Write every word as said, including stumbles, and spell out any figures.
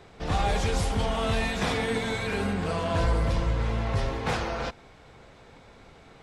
I just wanted you to know